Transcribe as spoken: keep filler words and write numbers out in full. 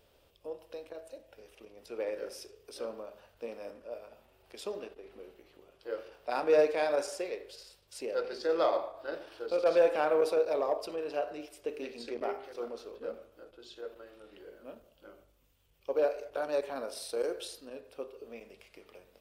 Und den K Z-Häftlingen, soweit ja. es sagen wir, denen äh, gesundheitlich möglich war. Ja. Der Amerikaner selbst sehr. Ja, das ist erlaubt. Ne? Das hat der Amerikaner was erlaubt, zumindest hat nichts dagegen nichts gemacht, sagen wir so. Ja, ne? Ja, das hört man immer wieder. Ja. Ne? Ja. Aber der Amerikaner selbst nicht, hat wenig geblendet.